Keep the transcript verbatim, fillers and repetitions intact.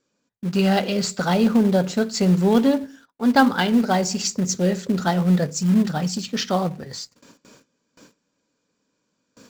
der erst dreihundertvierzehn wurde und am einunddreißigsten zwölften dreihundertsiebenunddreißig gestorben ist.